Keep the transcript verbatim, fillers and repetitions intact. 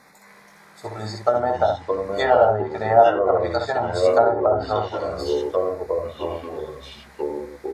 Su principal meta era la de crear aplicaciones musicales para los videojuegos.